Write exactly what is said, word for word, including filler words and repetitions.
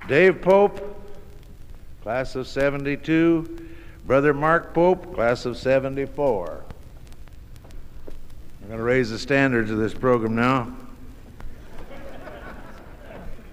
Dave Pope, class of seventy-two. Brother Mark Pope, class of seventy-four. I'm going to raise the standards of this program now.